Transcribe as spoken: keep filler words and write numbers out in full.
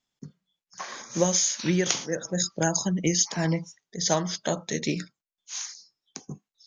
Was wir wirklich brauchen, ist eine Gesamtstrategie.